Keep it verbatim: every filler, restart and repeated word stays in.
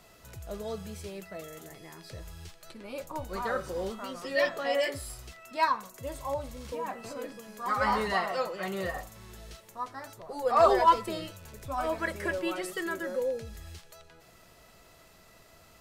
a gold B C A player right now. So can they? Oh, wait, wow, there are gold B C A players? Yeah, there's always been gold yeah, B C A players. No, I knew that. Oh, yeah. I knew that. Ooh, oh, update. Oh, but it could be just another gold.